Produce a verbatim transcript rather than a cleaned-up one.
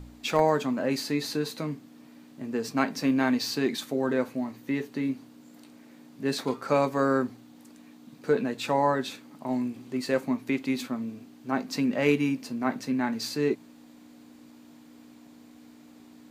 charge on the A C system in this nineteen ninety-six Ford F one fifty. This will cover putting a charge on these F one fifties from nineteen eighty to nineteen ninety-six.